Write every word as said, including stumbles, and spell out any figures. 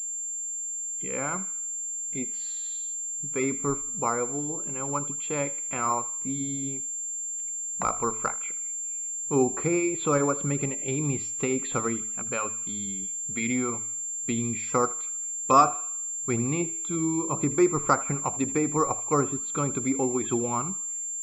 Yeah, it's vapor variable, and I want to check out the vapor fraction. Okay, so I was making a mistake, sorry about the video being short, but we need to, okay, vapor fraction of the vapor, of course it's going to be always one,